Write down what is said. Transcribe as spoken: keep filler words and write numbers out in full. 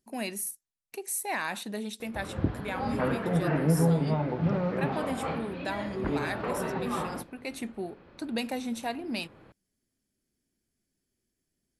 com eles. O que que você acha da gente tentar, tipo, criar um evento de adoção para poder, tipo, dar um lar para esses bichinhos? Porque, tipo, tudo bem que a gente alimenta.